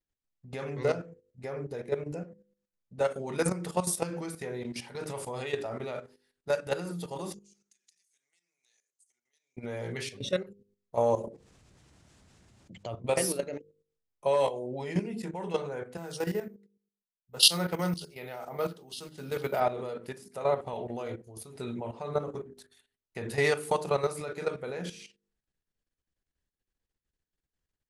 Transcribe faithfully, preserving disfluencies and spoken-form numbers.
مم. جامدة جامدة جامدة. ده ولازم تخلص سايد كويست، يعني مش حاجات رفاهية تعملها، لا ده لازم تخلصها ميشن. ميشن. اه. طب حلو، بس ده جميل. اه، ويونيتي برضو انا لعبتها زيك، بس انا كمان يعني عملت وصلت الليفل اعلى بقى، ابتديت العبها اونلاين، وصلت للمرحله اللي انا كنت، كانت هي في فتره نازله كده ببلاش.